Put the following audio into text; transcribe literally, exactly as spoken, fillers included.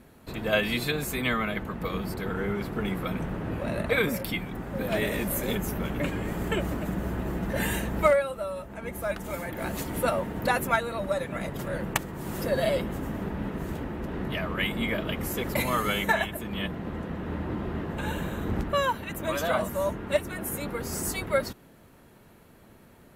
She does. You should have seen her when I proposed to her. It was pretty funny. Whatever. It was cute, but it's it's funny. For real though, I'm excited to wear my dress. So that's my little wedding rant for today. Yeah, right. You got like six more wedding rants in you. It's been what stressful. Else? It's been super, super.